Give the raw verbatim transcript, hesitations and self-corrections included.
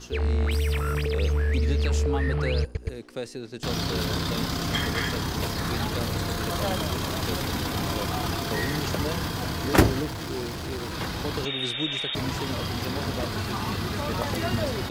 I gdy też mamy te kwestie dotyczące powinniśmy po to, żeby wzbudzić takie myślenie o tym, że może bardzo